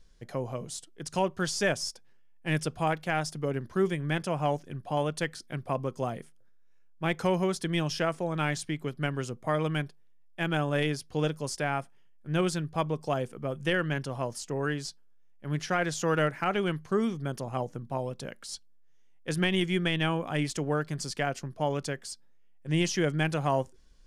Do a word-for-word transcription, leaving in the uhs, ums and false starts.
my co-host. It's called Persist, and it's a podcast about improving mental health in politics and public life. My co-host Emil Scheffel and I speak with members of parliament, M L As, political staff, and those in public life about their mental health stories, and we try to sort out how to improve mental health in politics. As many of you may know, I used to work in Saskatchewan politics, and the issue of mental health